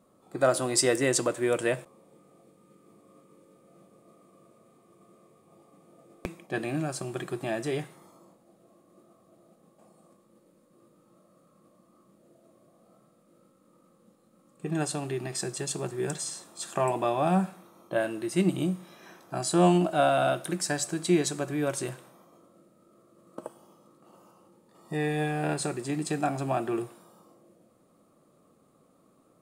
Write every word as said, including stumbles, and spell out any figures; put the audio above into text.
Kita langsung isi aja ya sobat viewers ya. Dan ini langsung berikutnya aja ya. Ini langsung di next aja sobat viewers. Scroll ke bawah dan di sini langsung uh, klik saya setuju ya sobat viewers ya. Ya, so di sini centang semua dulu.